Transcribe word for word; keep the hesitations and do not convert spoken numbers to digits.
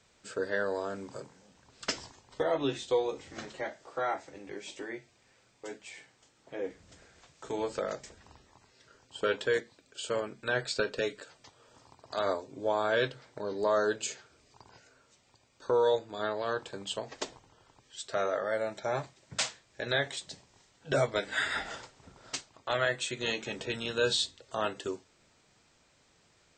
for hairline, but probably stole it from the craft industry, which, hey, cool with that. So I take, so next I take a wide or large pearl mylar tinsel. Just tie that right on top. And next, dubbing. I'm actually going to continue this onto